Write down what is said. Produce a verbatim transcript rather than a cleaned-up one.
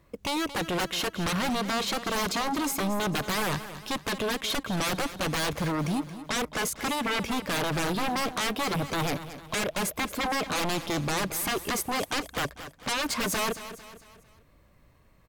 तेल तटरक्षक महानिदेशक राजेंद्र सिंह ने बताया कि तटरक्षक मादक पदार्थ रोधी और तस्करी रोधी कार्रवाइयों में आगे रहते हैं और अस्तित्व में आने के बाद से इसने अब तक पाँच हजार